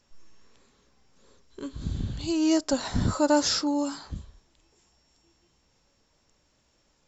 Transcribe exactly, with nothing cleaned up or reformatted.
и это хорошо